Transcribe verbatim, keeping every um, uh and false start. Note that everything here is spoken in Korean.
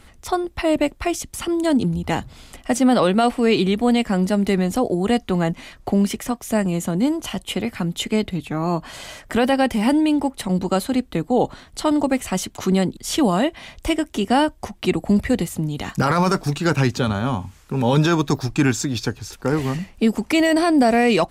천팔백팔십삼 년입니다. 하지만 얼마 후에 일본에 강점되면서 오랫동안 공식 석상에서는 자취를 감추게 되죠. 그러다가 대한민국 정부가 수립되고 천구백사십구 년 시월 태극기가 국기로 공표됐습니다. 나라마다 국기가 다 있잖아요. 그럼 언제부터 국기를 쓰기 시작했을까요? 그건? 이 국기는 한 나라의 역